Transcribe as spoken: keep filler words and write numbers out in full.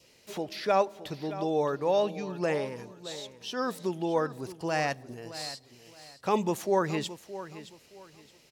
Shout to the Lord, all you lands. Serve the Lord with gladness. Come before his